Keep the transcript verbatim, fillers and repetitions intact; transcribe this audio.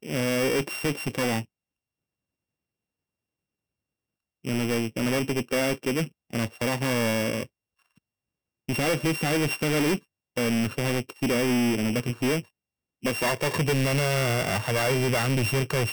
اكس ستة طبعا. يا مزاجك. انا برضه كنت قاعد كده، انا بصراحة مش عارف لسه عايز اشتغل ايه، لان في حاجات كتير اوي انا داخل فيها، بس اعتقد ان انا هبقى عايز يبقى عندي شركة